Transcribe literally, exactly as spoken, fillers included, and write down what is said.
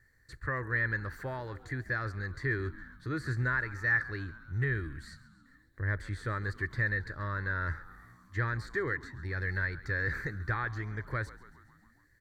program in the fall of two thousand two, so this is not exactly news. Perhaps you saw Mister Tennant on uh, Jon Stewart the other night, uh, dodging the question.